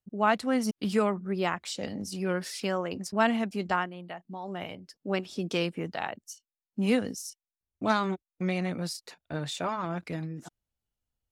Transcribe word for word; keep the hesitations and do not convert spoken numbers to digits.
What was your reactions, your feelings? What have you done in that moment when he gave you that news? Well, I mean, it was t- a shock, and